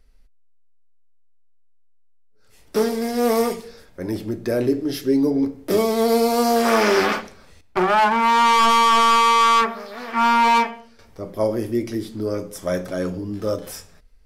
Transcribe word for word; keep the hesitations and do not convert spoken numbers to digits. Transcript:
Wenn ich mit der Lippenschwingung da brauche ich wirklich nur zweihundert, dreihundert